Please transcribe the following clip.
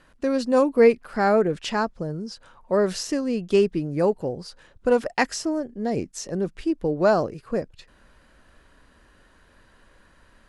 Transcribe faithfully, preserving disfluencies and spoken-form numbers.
There was no great crowd of chaplains, or of silly gaping yokels, but of excellent knights, and of people well equipped.